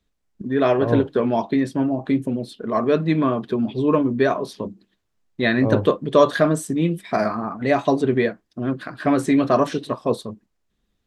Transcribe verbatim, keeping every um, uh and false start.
دي العربيات اللي اه. بتبقى معاقين، اسمها معاقين في مصر. العربيات دي ما بتبقى محظوره من البيع اصلا. يعني انت اه. بت- بتقعد خمس سنين في ح- عليها حظر بيع، تمام، خ- خمس سنين ما تعرفش ترخصها.